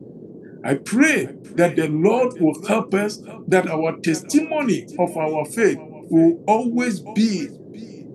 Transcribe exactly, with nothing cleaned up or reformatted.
I pray that the Lord will help us, that our testimony of our faith will always be